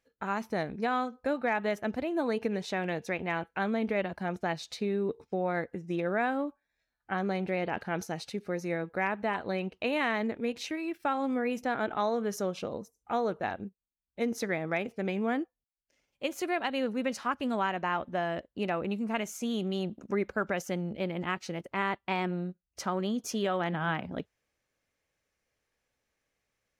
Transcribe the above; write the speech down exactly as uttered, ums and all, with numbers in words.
Awesome. Y'all go grab this. I'm putting the link in the show notes right now. onlinedrea.com slash 240. onlinedrea.com slash 240. Grab that link and make sure you follow Marisa on all of the socials, all of them. Instagram, right? It's the main one. Instagram, I mean, we've been talking a lot about the, you know, and you can kind of see me repurpose in, in, in action. It's at M Toni, T O N I, like